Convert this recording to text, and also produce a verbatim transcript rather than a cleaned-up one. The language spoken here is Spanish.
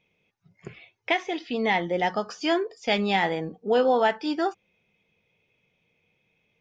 Casi al final de la cocción se añaden huevo batido